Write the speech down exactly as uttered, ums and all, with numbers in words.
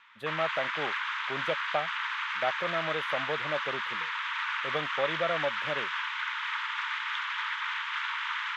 ଜେମା ତାଙ୍କୁ କୁଞ୍ଜପ୍ପା ଡାକ ନାମରେ ସମ୍ବୋଧନ କରୁଥିଲେ ଏବଂ ପରିବାର ମଧ୍ୟରେ